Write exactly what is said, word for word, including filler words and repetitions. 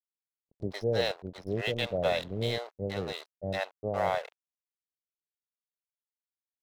His name is written by Neil Ellis and Fry.